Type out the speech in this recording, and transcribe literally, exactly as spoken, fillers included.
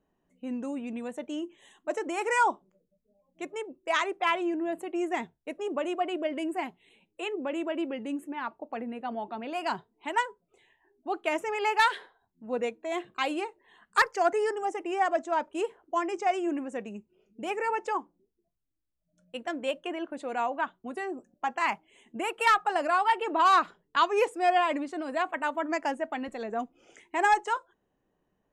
Hindu university. बच्चों देख रहे हो कितनी प्यारी प्यारी यूनिवर्सिटीज़ हैं, इतनी बड़ी बड़ी बिल्डिंग्स हैं। इन बड़ी बड़ी बिल्डिंग्स में आपको पढ़ने का मौका मिलेगा, है ना। वो कैसे मिलेगा वो देखते हैं, आइए। अब चौथी यूनिवर्सिटी है बच्चों आपकी पौंडीचेरी यूनिवर्सिटी। देख रहे हो बच्चों, एकदम देख के दिल खुश हो रहा होगा, मुझे पता है। देख के आपको लग रहा होगा कि वाह अब इसमें मेरा एडमिशन हो जाए, फटाफट मैं कल से पढ़ने चले जाऊँ, है ना बच्चों।